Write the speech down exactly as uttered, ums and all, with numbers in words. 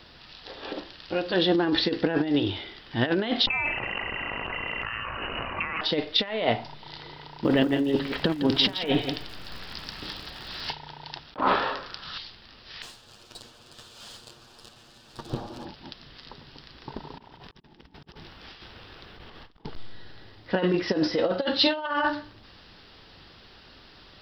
Protože mám připravený hrneček čaje, budeme mít k tomu čaj. Chlebík jsem si otočila.